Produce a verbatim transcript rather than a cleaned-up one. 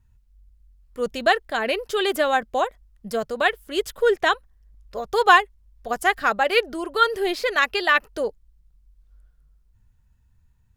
প্রতিবার কারেন্ট চলে যাওয়ার পর যতবার ফ্রিজ খুলতাম, ততবার পচা খাবারের দুর্গন্ধ এসে নাকে লাগত।